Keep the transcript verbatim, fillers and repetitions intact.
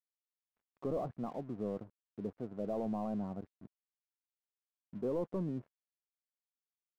skoro až na obzor, kde se zvedalo malé návrší. Bylo to místo,